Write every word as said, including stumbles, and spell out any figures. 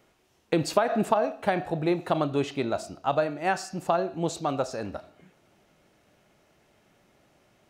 Im zweiten Fall, kein Problem, kann man durchgehen lassen. Aber im ersten Fall muss man das ändern.